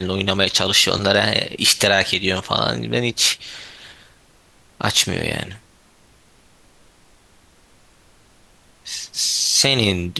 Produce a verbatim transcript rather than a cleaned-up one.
oynamaya çalışıyor. Onlara iştirak ediyorum falan. Ben hiç açmıyor yani. Senin